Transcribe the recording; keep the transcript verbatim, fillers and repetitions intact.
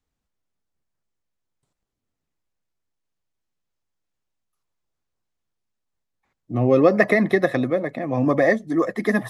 ما هو الواد ده كان كده، خلي بالك يعني، ما هو ما بقاش دلوقتي كده، بس